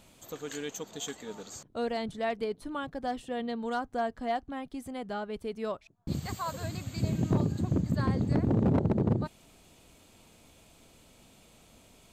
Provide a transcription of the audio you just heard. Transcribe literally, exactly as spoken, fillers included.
Mustafa Hoca'ya çok teşekkür ederiz. Öğrenciler de tüm arkadaşlarını Murat Dağı Kayak Merkezi'ne davet ediyor. İlk defa böyle bir deneyimim oldu. Çok güzeldi.